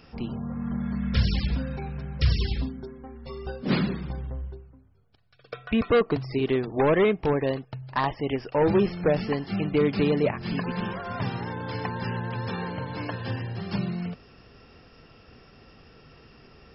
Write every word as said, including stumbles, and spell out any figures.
People consider water important as it is always present in their daily activities.